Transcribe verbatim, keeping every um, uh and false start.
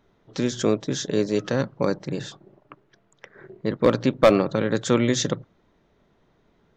ত্রিশ চৌত্রিশ, এই যে এটা পঁয়ত্রিশ, এরপর তিপ্পান্ন, তাহলে এটা চল্লিশ, এটা